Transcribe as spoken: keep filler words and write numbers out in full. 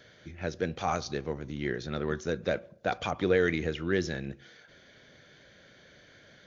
has been positive over the years. In other words, that that that popularity has risen.